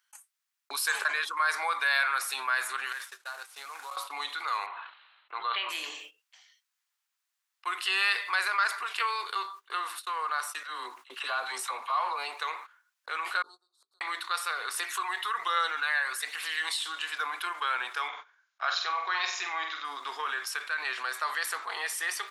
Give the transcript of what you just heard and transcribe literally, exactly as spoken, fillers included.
O sertanejo mais moderno, assim, mais universitário, assim, eu não gosto muito, não. não gosto Entendi. Muito. Porque, mas é mais porque eu, eu, eu sou nascido e criado em São Paulo, né? Então, eu nunca me identifiquei muito com essa... Eu sempre fui muito urbano, né? Eu sempre vivi um estilo de vida muito urbano. Então, acho que eu não conheci muito do, do rolê do sertanejo. Mas talvez se eu conhecesse, eu